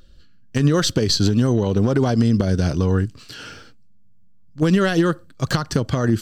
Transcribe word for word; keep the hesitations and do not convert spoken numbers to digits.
in your spaces, in your world. And what do I mean by that, Lori? When you're at your a cocktail party